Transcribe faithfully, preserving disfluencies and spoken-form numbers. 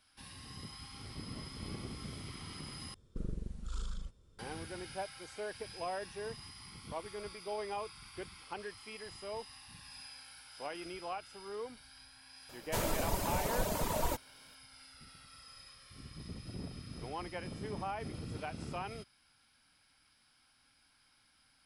And we're going to cut the circuit larger. Probably going to be going out a good hundred feet or so. That's why you need lots of room. You're getting it up higher. Don't want to get it too high because of that sun.